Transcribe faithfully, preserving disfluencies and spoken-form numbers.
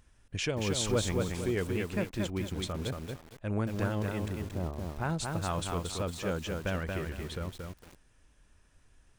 Michel was sweating with fear, but he kept his weakness under, and went down into the town, past the house where the sub-judge had barricaded himself.